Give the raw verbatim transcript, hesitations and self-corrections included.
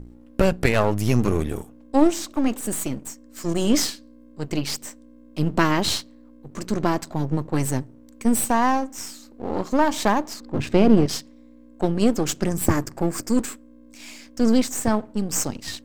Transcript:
Papel de embrulho. Hoje, como é que se sente? Feliz ou triste? Em paz ou perturbado com alguma coisa? Cansado ou relaxado com as férias? Com medo ou esperançado com o futuro? Tudo isto são emoções.